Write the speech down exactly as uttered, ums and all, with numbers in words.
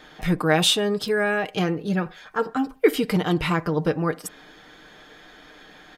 progression, Kira. And, you know, I, I wonder if you can unpack a little bit more.